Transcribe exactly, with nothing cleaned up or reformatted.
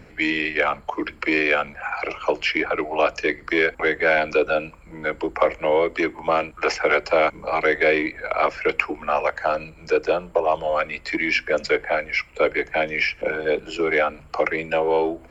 بێ یان کورد بێ یان هەر خەڵکی هەر وڵاتێک بێ ڕێگایان دەدەن بپەڕنەوە. بێگومان لە سەرەتا ڕێگای ئافرەت و مناڵەکان دەدەن، بەڵام ئەوانی تریش گەنجەکانیش قوتابیەکانیش زۆریان پەڕینەوە و